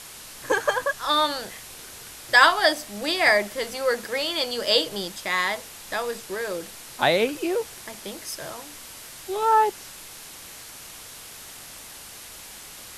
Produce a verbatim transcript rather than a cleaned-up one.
um, that was weird because you were green and you ate me, Chad. That was rude. I ate you? I think so. What?